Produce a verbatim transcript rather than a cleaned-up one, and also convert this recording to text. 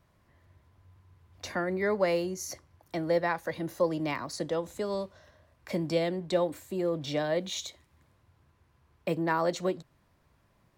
Turn your ways and live out for him fully now. So don't feel condemned. Don't feel judged. Acknowledge what